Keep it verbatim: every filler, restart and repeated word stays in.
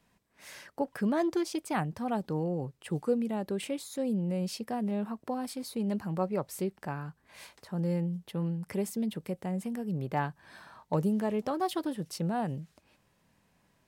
꼭 그만두시지 않더라도 조금이라도 쉴 수 있는 시간을 확보하실 수 있는 방법이 없을까? 저는 좀 그랬으면 좋겠다는 생각입니다. 어딘가를 떠나셔도 좋지만